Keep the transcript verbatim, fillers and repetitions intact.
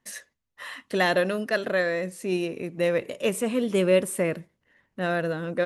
Claro, nunca al revés. Sí, debe- ese es el deber ser, la verdad.